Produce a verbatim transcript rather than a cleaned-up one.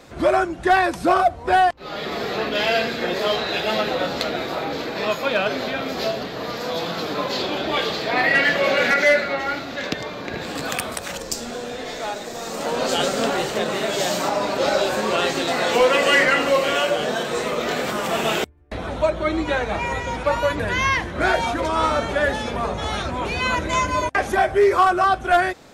जुल्म के ज़ाब्ते ऊपर कोई नहीं जाएगा, ऊपर कोई नहीं। बेशुमार बेशुमार ऐसे भी हालात रहे।